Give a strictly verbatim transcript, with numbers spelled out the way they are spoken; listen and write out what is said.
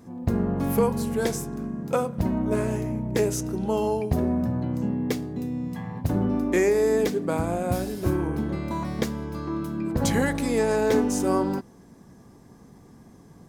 Folks dressed up like Eskimos, everybody knows a turkey and some